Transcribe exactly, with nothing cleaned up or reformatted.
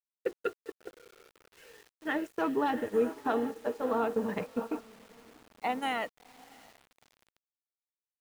And I'm so glad that we've come such a long way. And that